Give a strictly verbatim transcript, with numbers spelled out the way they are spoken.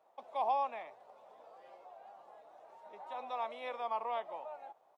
Los cojones. Echando la mierda a Marruecos.